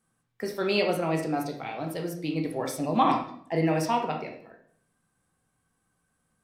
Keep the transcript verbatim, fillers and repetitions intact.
'Cause for me, it wasn't always domestic violence, it was being a divorced single mom. I didn't always talk about the other part.